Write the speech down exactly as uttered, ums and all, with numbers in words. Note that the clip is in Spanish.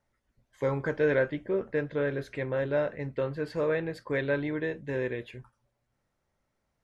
Fue un catedrático dentro del esquema de la entonces joven Escuela Libre de Derecho.